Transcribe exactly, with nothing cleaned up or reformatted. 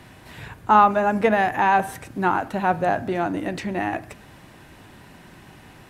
Um, and I'm going to ask not to have that be on the internet.